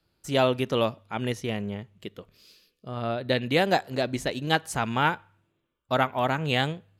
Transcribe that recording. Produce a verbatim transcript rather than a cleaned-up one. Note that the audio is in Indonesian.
sial gitu loh amnesianya gitu. Uh, dan dia nggak nggak bisa ingat sama orang-orang yang